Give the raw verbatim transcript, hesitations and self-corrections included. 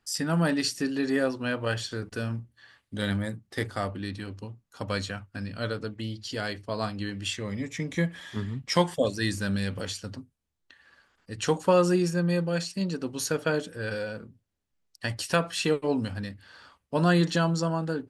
Sinema eleştirileri yazmaya başladığım döneme tekabül ediyor bu kabaca. Hani arada bir iki ay falan gibi bir şey oynuyor. Çünkü Hı hı. çok fazla izlemeye başladım. E, çok fazla izlemeye başlayınca da bu sefer e, yani kitap şey olmuyor. Hani ona ayıracağım zaman da